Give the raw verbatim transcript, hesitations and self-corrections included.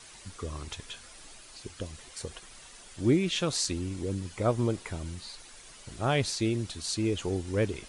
Granted, said Don Quixote. We shall see when the government comes, and I seem to see it already.